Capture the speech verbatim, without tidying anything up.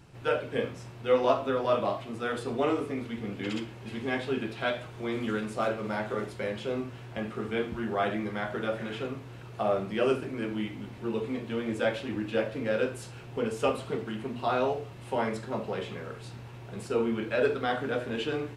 That depends. There are a lot. There are a lot of options there. So one of the things we can do is we can actually detect when you're inside of a macro expansion and prevent rewriting the macro definition. Um, the other thing that we, we're looking at doing is actually rejecting edits when a subsequent recompile finds compilation errors. And so we would edit the macro definition,